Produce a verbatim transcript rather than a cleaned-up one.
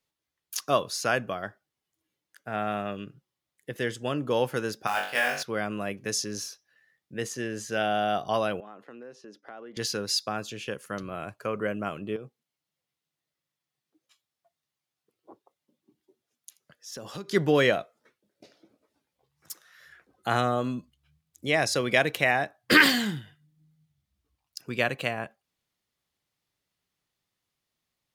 Oh, sidebar. Um, if there's one goal for this podcast where I'm like, this is this is uh, all I want from this, is probably just a sponsorship from uh, Code Red Mountain Dew. So hook your boy up. Um, yeah. So we got a cat. we got a cat.